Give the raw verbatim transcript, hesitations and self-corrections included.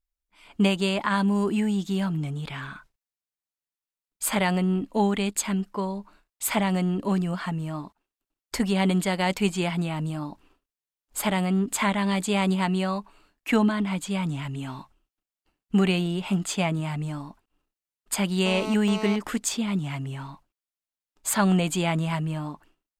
내게 아무 유익이 없느니라. 사랑은 오래 참고 사랑은 온유하며 투기하는 자가 되지 아니하며 사랑은 자랑하지 아니하며 교만하지 아니하며 무례히 행치 아니하며 자기의 유익을 굳이 아니하며 성내지 아니하며